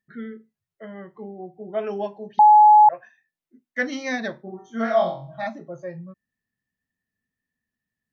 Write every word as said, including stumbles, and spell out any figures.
คือเออกูกูก็รู้ว่ากูผิดก็นี่ไงเดี๋ยวกูช่วยออก ห้าสิบเปอร์เซ็นต์ มึง